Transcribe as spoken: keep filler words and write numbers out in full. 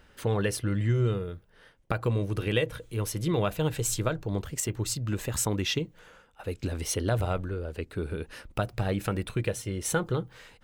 Fois, on laisse le lieu euh, pas comme on voudrait l'être. Et on s'est dit, mais on va faire un festival pour montrer que c'est possible de le faire sans déchets, avec de la vaisselle lavable, avec euh, pas de paille, enfin des trucs assez simples. Hein.